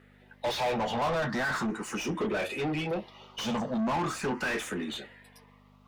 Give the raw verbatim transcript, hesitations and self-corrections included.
Als hij nog langer dergelijke verzoeken blijft indienen, zullen we onnodig veel tijd verliezen.